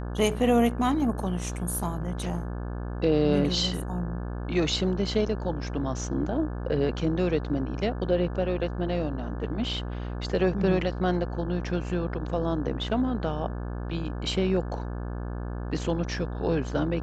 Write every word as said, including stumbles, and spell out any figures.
Rehber öğretmenle mi konuştun sadece? Ee, Veliyle şi- falan. Yo, şimdi şeyle konuştum aslında, e, kendi öğretmeniyle. O da rehber öğretmene yönlendirmiş. İşte Hı rehber hı. öğretmen de konuyu çözüyorum falan demiş ama daha bir şey yok. Bir sonuç yok. O yüzden